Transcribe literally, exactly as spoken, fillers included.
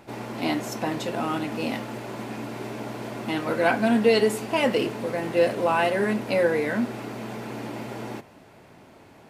and sponge it on again. And we're not going to do it as heavy. We're going to do it lighter and airier.